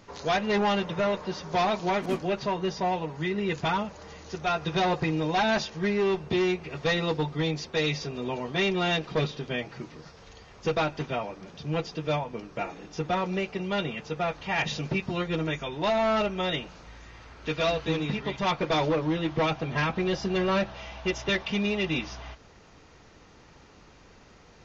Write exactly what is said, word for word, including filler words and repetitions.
Why do they want to develop this bog? What, what, what's all this all really about? It's about developing the last real big available green space in the Lower Mainland close to Vancouver. It's about development. And what's development about? It's about making money. It's about cash. Some people are going to make a lot of money developing. When people talk about what really brought them happiness in their life, it's their communities.